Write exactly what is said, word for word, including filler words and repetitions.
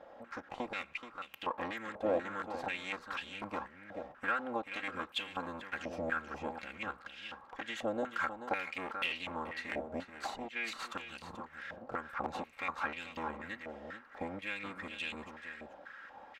그 피가 또 엘리먼트와 엘리먼트 사이의 간격 이런 것들을 결정하는 아주 중요한 요소였다면 포지션은 각각의 엘리먼트의 위치를 지정하는 그런 방식과 관련되어 있는 굉장히 굉장히